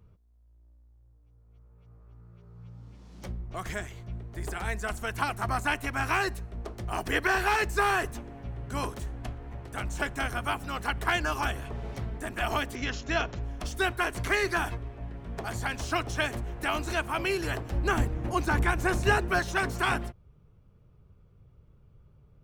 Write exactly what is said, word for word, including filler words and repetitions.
Okay, dieser Einsatz wird hart, aber seid ihr bereit? Ob ihr bereit seid? Gut, dann checkt eure Waffen und habt keine Reue. Denn wer heute hier stirbt, stirbt als Krieger. Als ein Schutzschild, der unsere Familien, nein, unser ganzes Land beschützt hat.